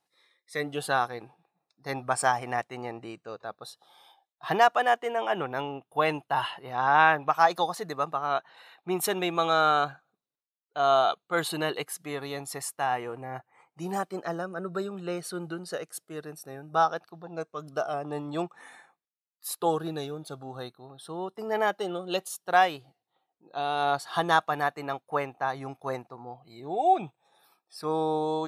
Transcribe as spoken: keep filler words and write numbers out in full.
send nyo sa akin. Then, basahin natin yan dito. Tapos, hanapan natin ng ano, ng kwenta. Yan. Baka ikaw kasi, di ba? Baka minsan may mga uh, personal experiences tayo na di natin alam ano ba yung lesson dun sa experience na yun. Bakit ko ba napagdaanan yung story na yun sa buhay ko? So, tingnan natin, no? Let's try. Uh, hanapan natin ng kwenta yung kwento mo. Yun. So,